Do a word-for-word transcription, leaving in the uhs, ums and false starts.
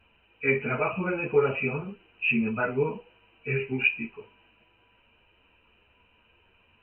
El trabajo de decoración, sin embargo, es rústico.